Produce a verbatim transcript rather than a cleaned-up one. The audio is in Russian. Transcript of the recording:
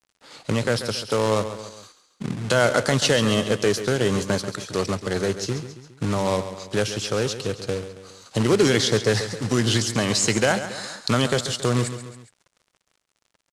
Мне кажется, что до окончания этой истории, не знаю, сколько еще должно произойти, но пляшущие человечки — это... Я не буду говорить, что это будет жить с нами всегда, но мне кажется, что у них